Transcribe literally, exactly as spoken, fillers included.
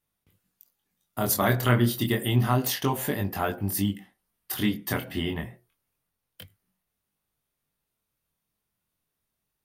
Als weitere wichtige Inhaltsstoffe enthalten sie Triterpene.